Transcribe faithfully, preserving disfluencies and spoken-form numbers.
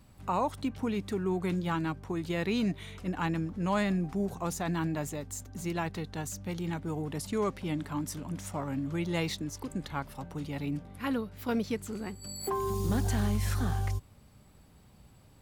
auch die Politologin Jana Puljarin in einem neuen Buch auseinandersetzt. Sie leitet das Berliner Büro des European Council on Foreign Relations. Guten Tag, Frau Puljarin. Hallo, freue mich hier zu sein. Mattei fragt.